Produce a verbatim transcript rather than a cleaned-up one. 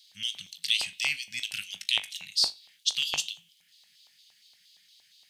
Μότο που τρέχει ο Ντέιβιντ είναι πραγματικά εκτενής. Στόχος του